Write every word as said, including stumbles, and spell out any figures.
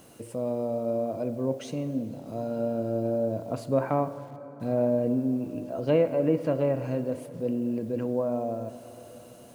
فالبلوكشين آه، أصبح آه، غير ليس غير هدف، بل بل هو